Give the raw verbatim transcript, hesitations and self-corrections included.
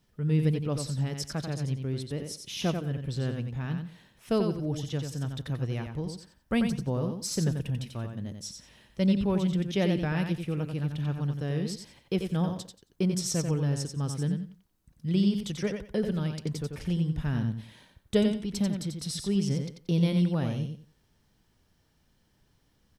Remove any blossom heads, cut out any bruised bits, shove them in a preserving pan, fill with water just enough to cover the apples, bring to the boil, simmer for twenty-five minutes. Then you pour it into a jelly bag if you're lucky enough to have one of those. If not, into several layers of muslin. Leave to drip overnight into a clean pan. Don't be tempted to squeeze it in any way